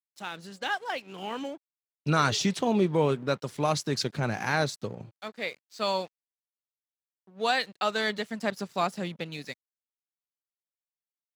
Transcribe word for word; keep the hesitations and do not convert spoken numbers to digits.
times. Is that like normal? Nah, she told me, bro, that the floss sticks are kind of ass though. Okay, so what other different types of floss have you been using?